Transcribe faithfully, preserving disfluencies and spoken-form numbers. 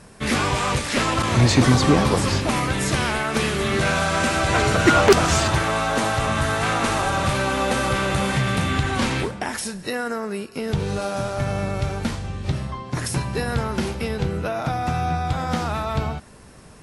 Necesitas aguas. We're accidentally in love. Accidentally in love.